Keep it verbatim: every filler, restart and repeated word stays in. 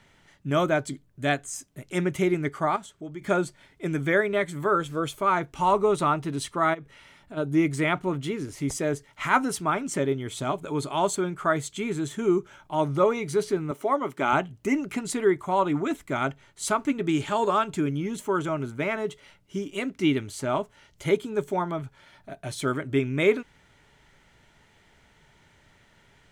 No, that's that's imitating the cross. Well, because in the very next verse, verse five, Paul goes on to describe uh, the example of Jesus. He says, have this mindset in yourself that was also in Christ Jesus, who, although he existed in the form of God, didn't consider equality with God something to be held on to and used for his own advantage. He emptied himself, taking the form of a servant, being made